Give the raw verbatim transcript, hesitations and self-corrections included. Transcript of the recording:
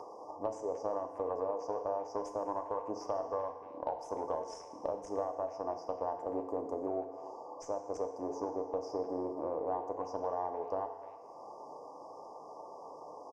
veszélyes ellenfél az első osztályban, akkor a Kisvárda abszolút az edzőváltáson estek át, egyébként egy jó szerkezetű és jó képességű játékos a Morálóta.